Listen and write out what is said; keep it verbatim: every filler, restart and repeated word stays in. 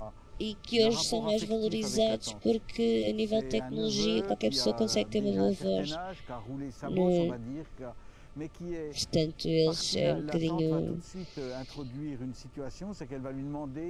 e que hoje são mais valorizados porque a nível de tecnologia qualquer pessoa consegue ter uma boa voz. No... Portanto, eles é um bocadinho...